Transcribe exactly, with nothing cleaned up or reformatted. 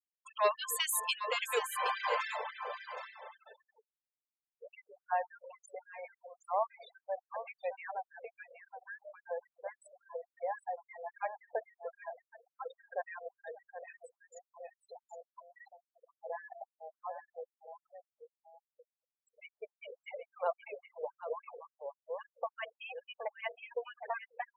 Voces interviews.